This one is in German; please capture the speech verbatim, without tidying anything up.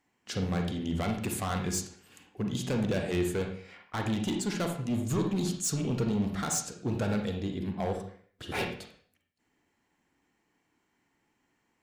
schon mal gegen die Wand gefahren ist und ich dann wieder helfe, Agilität zu schaffen, die wirklich zum Unternehmen passt und dann am Ende eben auch bleibt.